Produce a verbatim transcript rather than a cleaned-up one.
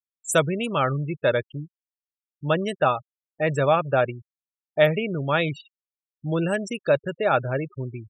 सभिनी माण्हुनि जी तरक़ी, मञता ऐं जवाबदारी अहिड़ी नुमाइश मुल्हनि जी कथ ते आधारित हूंदी।